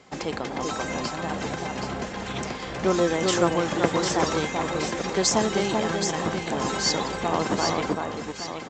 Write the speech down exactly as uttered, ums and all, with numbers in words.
take on take on Don't let it trouble before Saturday, because Saturday is Saturday, so Friday, Friday, Friday.